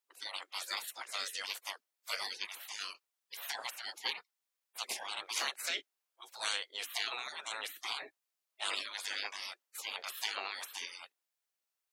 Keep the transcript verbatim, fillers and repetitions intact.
Tienen personas fuertes de esta organización. Estaba soltero. Se pueden empezar así. Después, you still more than you stand. And it was really bad. So you understand what I was saying.